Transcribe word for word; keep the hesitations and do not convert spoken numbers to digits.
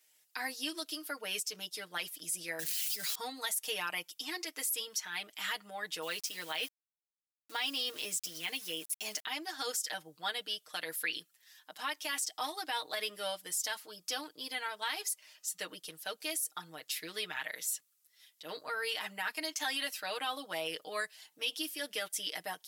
Are you looking for ways to make your life easier, your home less chaotic, and at the same time add more joy to your life? My name is Deanna Yates, and I'm the host of Wanna Be Clutter-Free, a podcast all about letting go of the stuff we don't need in our lives so that we can focus on what truly matters. Don't worry, I'm not going to tell you to throw it all away or make you feel guilty about